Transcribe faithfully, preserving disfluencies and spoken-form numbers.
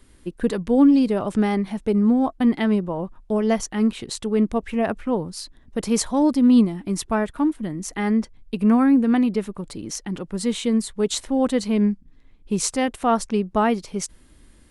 Could a born leader of men have been more unamiable or less anxious to win popular applause? But his whole demeanour inspired confidence, and, ignoring the many difficulties and oppositions which thwarted him, he steadfastly bided his